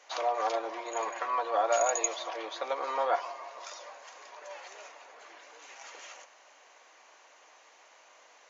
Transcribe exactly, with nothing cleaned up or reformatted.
السلام على نبينا محمد وعلى آله وصحبه وسلم، أما بعد.